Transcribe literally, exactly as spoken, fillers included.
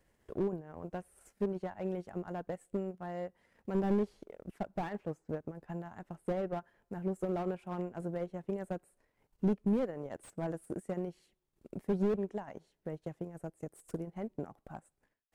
ohne. Und das finde ich ja eigentlich am allerbesten, weil man da nicht beeinflusst wird. Man kann da einfach selber nach Lust und Laune schauen, also welcher Fingersatz liegt mir denn jetzt? Weil es ist ja nicht für jeden gleich, welcher Fingersatz jetzt zu den Händen auch passt.